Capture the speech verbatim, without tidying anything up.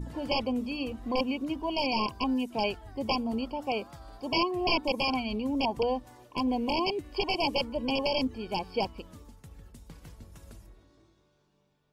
होजादों दि मोब्लिबनि गलाया आंनिफ्राय गोदान न'नि थाखाय गोबां मुवाफोर बानायनायनि उनावबो आंनो मोनसेबो दाजाबदेरनाय वारेन्टि जासियाखै।